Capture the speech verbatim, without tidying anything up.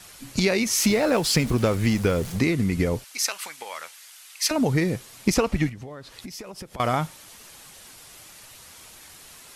E aí, se ela é o centro da vida dele, Miguel, e se ela for embora? E se ela morrer? E se ela pedir o divórcio? E se ela separar?